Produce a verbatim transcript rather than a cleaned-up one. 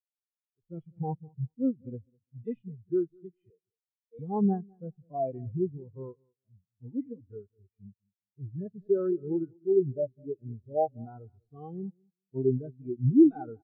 The special counsel concludes that if additional jurisdiction beyond that specified in his or her original jurisdiction is necessary in order to fully investigate and resolve the matters assigned, or to investigate new matters